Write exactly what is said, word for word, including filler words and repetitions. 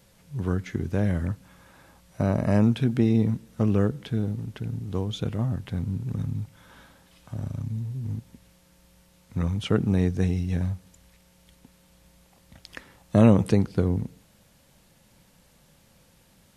virtue there, uh, and to be alert to, to those that aren't. And, and um, you know, and certainly the, uh, I don't think the